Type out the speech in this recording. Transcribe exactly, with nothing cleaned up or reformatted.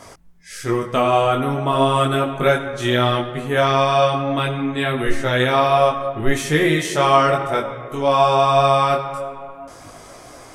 श्रुतानुमानप्रज्ञाभ्याम् मन्यविषया विशेषार्थत्वात्